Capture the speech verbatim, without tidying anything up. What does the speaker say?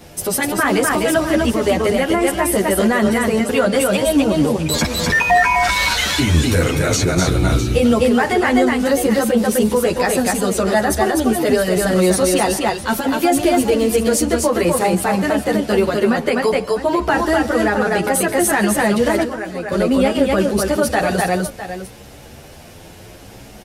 Estos animales con el objetivo de atender la escasez de donantes de embriones en el mundo. Internacional. En lo que va del año, mil trescientas veinticinco becas han sido otorgadas por el Ministerio de Desarrollo Social a familias que viven en situación de pobreza en parte del territorio guatemalteco como parte del programa Becas Artesano para ayudar a mejorar la economía y el cual busca dotar a los